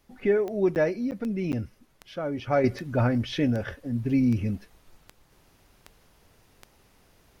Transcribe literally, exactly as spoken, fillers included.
Boekje oer dy iependien, sei ús heit geheimsinnich en driigend.